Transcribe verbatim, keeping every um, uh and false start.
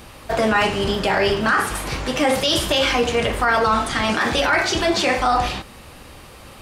The My Beauty Diary masks because they stay hydrated for a long time and they are cheap and cheerful.